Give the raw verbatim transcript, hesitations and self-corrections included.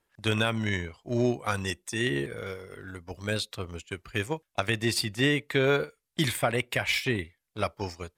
de Namur, où en été, euh, le bourgmestre, M. Prévost, avait décidé qu'il fallait cacher la pauvreté.